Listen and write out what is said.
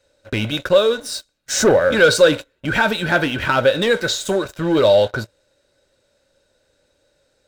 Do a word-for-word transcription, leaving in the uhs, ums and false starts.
baby clothes. Sure. You know, it's like, you have it, you have it, you have it, and then you have to sort through it all, because